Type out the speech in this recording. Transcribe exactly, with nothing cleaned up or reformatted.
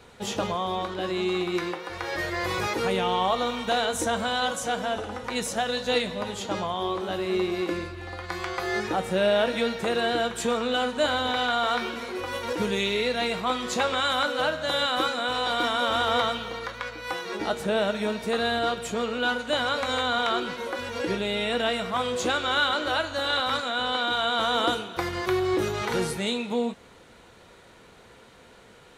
şamalları hayalımda seher seher eser ceyhun şamalları atır gül terip çöllerden gülü reyhan çemenlerden atır gül terip çöllerden gülü reyhan çemenlerden bizning bu